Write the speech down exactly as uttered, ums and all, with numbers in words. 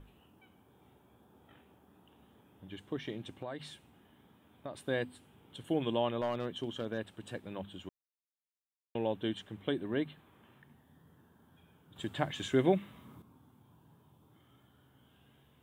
and just push it into place. That's there to form the liner liner. It's also there to protect the knot as well. All I'll do to complete the rig is to attach the swivel.